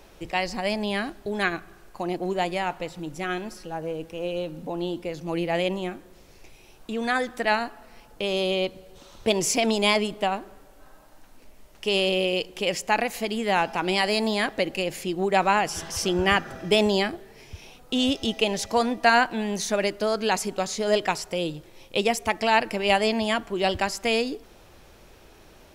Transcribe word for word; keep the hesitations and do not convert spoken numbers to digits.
És a Dénia, una coneguda ja pels mitjans, la de que bonic és morir a Dénia, i una altra, pensem inèdita, que està referida també a Dénia, perquè figura baix signat Dénia, i que ens conta sobretot la situació del castell. Ella està clar que ve a Dénia, puja al castell,